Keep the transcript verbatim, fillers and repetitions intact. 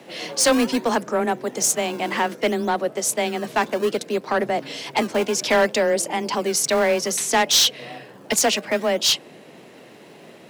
So many people have grown up with this thing and have been in love with this thing, and the fact that we get to be a part of it and play these characters and tell these stories is such, it's such a privilege.